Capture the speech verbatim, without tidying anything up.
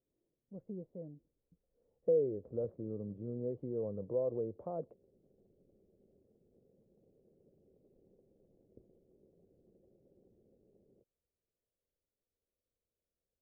We'll see you soon. Hey, it's Leslie Odom Junior here on the Broadway Podcast.